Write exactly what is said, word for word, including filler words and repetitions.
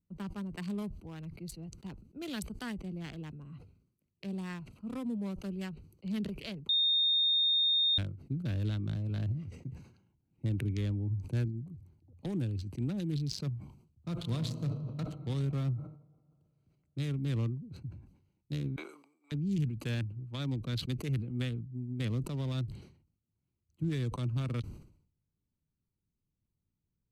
tapana tähän loppuun aina kysyä, että millaista taiteilijaelämää elää romumuotoilija Henrik Enbu? Hyvää elämää elää Henrik Enbu. Onnellisesti naimisissa. Kaksi lasta, kaksi koiraa. Meillä, meillä on, me, me viihdytään vaimon kanssa. Me tehdään, me, meillä on tavallaan työ, joka on harrastus.